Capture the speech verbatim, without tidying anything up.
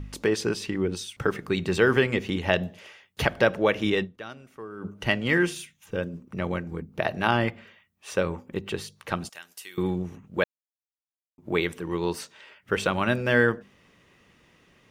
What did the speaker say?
basis, he was perfectly deserving. If he had kept up what he had done for ten years, then no one would bat an eye. So it just comes down to whether to waive the rules for someone. And there